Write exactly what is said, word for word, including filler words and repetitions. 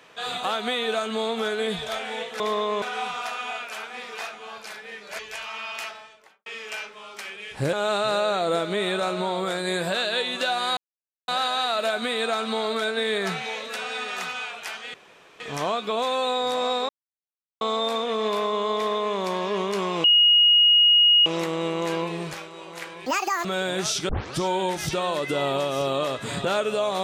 أمير المؤمنين يا أمير المؤمنين هيدر أمير المؤمنين عشق تو افتاده در